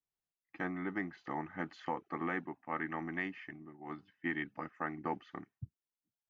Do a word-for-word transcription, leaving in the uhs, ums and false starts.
Ken Livingstone had sought the Labour Party nomination but was defeated by Frank Dobson.